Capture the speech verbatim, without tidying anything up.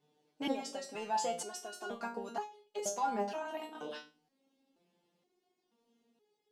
neljästoista seitsemästoista lokakuuta Espoon Metro Areenalla.